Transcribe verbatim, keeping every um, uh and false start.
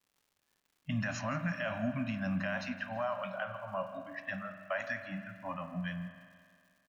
In der Folge erhoben die Ngati Toa und andere Maori-Stämme weitergehende Forderungen.